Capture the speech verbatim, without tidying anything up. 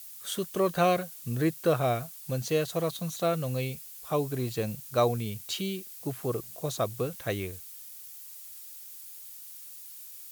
सूत्रधार नृत्यहा मोनसे सरासनस्रा नङै फावगिरिजों गावनि थि गुफुर खसाब्बो थायो।